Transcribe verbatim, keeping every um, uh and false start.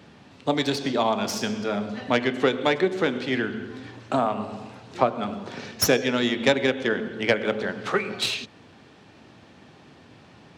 Let me just be honest, and um, my good friend, my good friend Peter um, Putnam said, you know, you got to get up there, you got to get up there and preach.